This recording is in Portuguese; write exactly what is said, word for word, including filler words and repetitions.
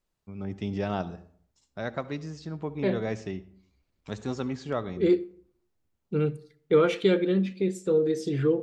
Não entendia nada. Aí eu acabei desistindo um pouquinho de jogar É, isso aí. Mas tem uns amigos que jogam ainda. e- hum, eu acho que a grande questão desse jogo